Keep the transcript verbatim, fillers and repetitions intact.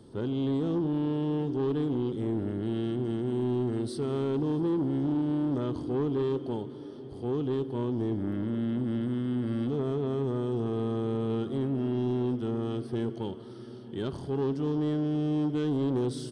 فلينظر الإنسان مما خلق خلق من ماء دافق يخرج من بين السلوك